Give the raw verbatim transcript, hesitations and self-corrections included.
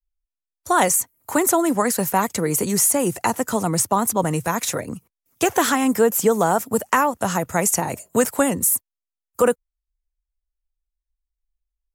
Plus, Quince only works with factories that use safe, ethical, and responsible manufacturing. Get the high-end goods you'll love without the high price tag with Quince. Go to